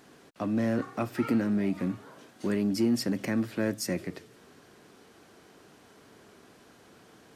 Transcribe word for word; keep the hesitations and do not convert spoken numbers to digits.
A male African American wearing jeans and a camouflage jacket.